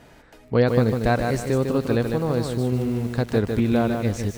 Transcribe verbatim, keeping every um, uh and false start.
Voy a conectar este otro teléfono, es un Caterpillar S